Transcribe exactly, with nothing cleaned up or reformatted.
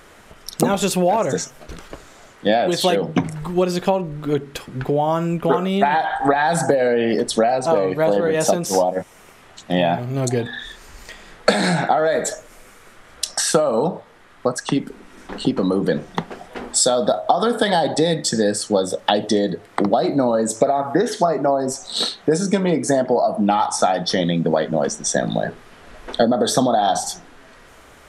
Now it's just water. Just, yeah, it's with true. like what is it called? Guan guanine. Ra raspberry. It's raspberry. Oh, raspberry essence. Water. Yeah. Oh, no good. All right. So let's keep keep it moving. So the other thing I did to this was I did white noise, but on this white noise, this is going to be an example of not side chaining the white noise the same way. I remember someone asked,